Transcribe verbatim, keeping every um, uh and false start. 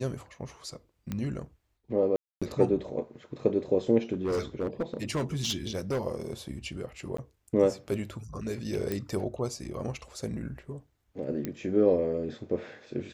bien, mais franchement, je trouve ça nul, hein. Ouais, bah, j'écouterai deux, Honnêtement. trois, j'écouterai deux, trois sons et je te dirai ce que j'en pense, hein. Et tu vois, en plus, j'ai- j'adore euh, ce youtubeur, tu vois. Et Ouais. c'est pas du tout un avis euh, hétéro quoi, c'est vraiment, je trouve ça nul, tu vois. Ouais, les youtubeurs, euh, ils sont pas. C'est juste